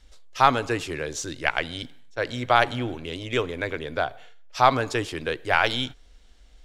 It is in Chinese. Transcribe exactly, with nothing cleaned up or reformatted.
他们这群人是牙医，在一八一五年、一六年那个年代，他们这群的牙医